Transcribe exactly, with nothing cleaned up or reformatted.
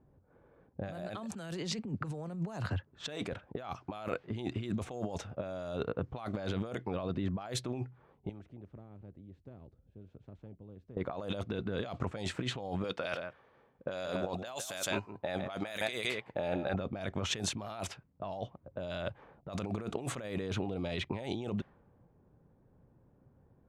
Uh, maar een ambtenaar is ik gewoon een burger. Zeker, ja. Maar hier, hier bijvoorbeeld uh, het plak bij zijn werk, er altijd iets bij doen. Je misschien de vraag dat hij je stelt. Zo, zo simpel is het. Alleen de, de ja, provincie Friesland wordt er uh, gewoon del zetten. En wij merken ik, en, en dat merken we sinds maart al, uh, dat er een groot onvrede is onder de mensen. Hier op de